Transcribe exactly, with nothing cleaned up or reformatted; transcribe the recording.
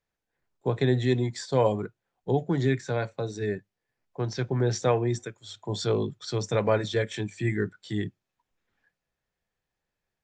com aquele dinheirinho que sobra, ou com o dinheiro que você vai fazer quando você começar o Insta com, com, seu, com seus trabalhos de action figure, porque